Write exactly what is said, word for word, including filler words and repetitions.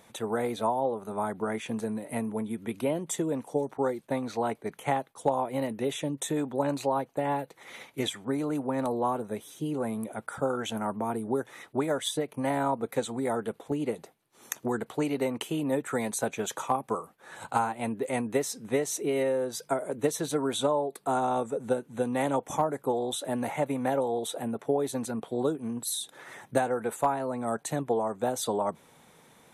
to raise all of the vibrations. And, and when you begin to incorporate things like the cat claw in addition to blends like that, is really when a lot of the healing occurs in our body. We're, we are sick now because we are depleted. We're depleted in key nutrients such as copper, uh, and and this this is uh, this is a result of the the nanoparticles and the heavy metals and the poisons and pollutants that are defiling our temple, our vessel, our